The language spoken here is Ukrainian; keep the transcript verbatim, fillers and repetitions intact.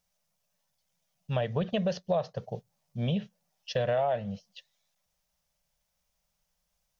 Майбутнє без пластику – міф чи реальність?